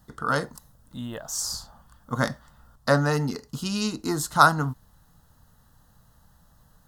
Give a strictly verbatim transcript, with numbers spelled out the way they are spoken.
right? Yes. Okay. And then he is kind of